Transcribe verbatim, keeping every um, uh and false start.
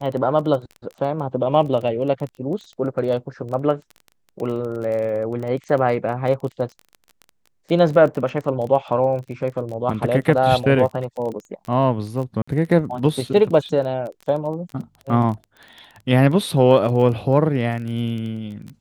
هتبقى مبلغ، فاهم؟ هتبقى مبلغ، هيقول لك هات فلوس، كل فريق هيخش بمبلغ، وال... واللي هيكسب هيبقى هياخد كاس. في ناس بقى بتبقى شايفه الموضوع حرام، في شايفه الموضوع ما انت كده حلال، كده فده موضوع بتشترك. تاني خالص يعني. اه بالظبط، ما انت كده كده هو انت بص انت بتشترك، بس بتش... انا فاهم قصدي. مم. اه يعني بص، هو هو الحوار يعني